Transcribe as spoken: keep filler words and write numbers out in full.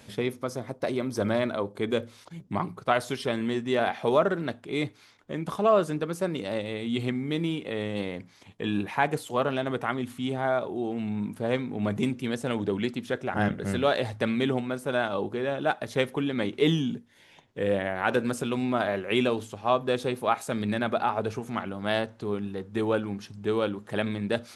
شايف مثلا حتى ايام زمان او كده، مع انقطاع السوشيال ميديا، حوار انك ايه، انت خلاص انت مثلا آه، يهمني آه، الحاجه الصغيره اللي انا بتعامل فيها وفاهم، ومدينتي مثلا ودولتي بشكل عام، بس اللي هو امم اهتم لهم مثلا او كده لا، شايف كل ما يقل آه، عدد مثلا اللي هم العيله والصحاب، ده شايفه احسن من ان انا بقى اقعد اشوف معلومات والدول ومش الدول والكلام من ده.